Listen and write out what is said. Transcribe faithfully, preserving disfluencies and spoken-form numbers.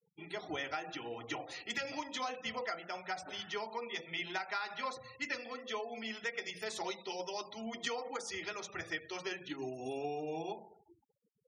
un que juega al yo-yo. Y tengo un yo altivo que habita un castillo con diez mil lacayos. Y tengo un yo humilde que dice soy todo tuyo, pues sigue los preceptos del yo.